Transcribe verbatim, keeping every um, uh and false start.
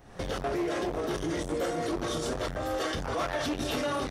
Havia um bando de estudantes. Agora a gente não